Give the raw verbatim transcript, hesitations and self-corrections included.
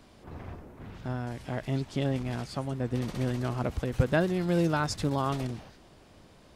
uh, or, and killing uh, someone that didn't really know how to play. But that didn't really last too long, and